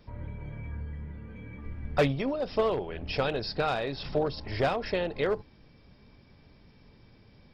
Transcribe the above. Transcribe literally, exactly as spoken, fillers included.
A U F O in China's skies forced Zhoushan Airport